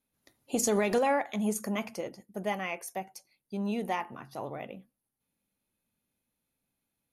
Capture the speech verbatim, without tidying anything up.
He's a regular and he's connected, but then I expect you knew that much already.